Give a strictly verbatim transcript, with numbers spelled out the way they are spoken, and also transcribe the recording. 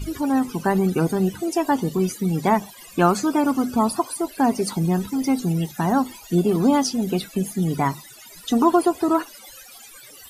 터널 구간은 여전히 통제가 되고 있습니다. 여수대로부터 석수까지 전면 통제 중이니까요. 미리 우회하시는 게 좋겠습니다. 중부고속도로